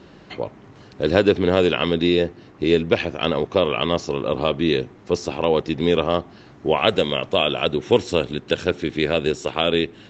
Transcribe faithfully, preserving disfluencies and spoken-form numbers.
الهدف من هذه العملية هي البحث عن أوكار العناصر الإرهابية في الصحراء وتدميرها، وعدم إعطاء العدو فرصة للتخفي في هذه الصحاري